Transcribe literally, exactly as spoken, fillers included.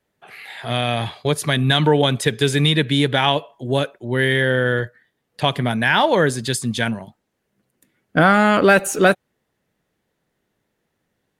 uh, what's my number one tip? Does it need to be about what we're talking about now, or is it just in general? Uh, let's let's